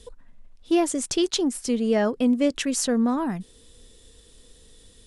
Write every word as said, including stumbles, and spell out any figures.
He has his teaching studio in Vitry-sur-Marne.